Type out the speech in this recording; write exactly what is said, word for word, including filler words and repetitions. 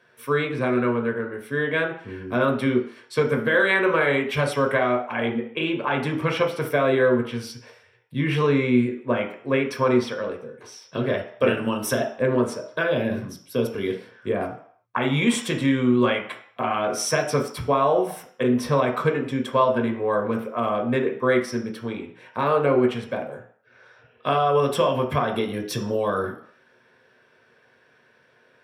free because I don't know when they're going to be free again. Mm-hmm. I don't do, so at the very end of my chest workout, I'm able, I do push-ups to failure, which is usually like late twenties to early thirties. Okay. But yeah. in one set? In one set. Oh yeah, yeah. Mm-hmm. So that's pretty good. Yeah. I used to do like uh, sets of twelve until I couldn't do twelve anymore with uh, minute breaks in between. I don't know which is better. Uh, well, the twelve would probably get you to more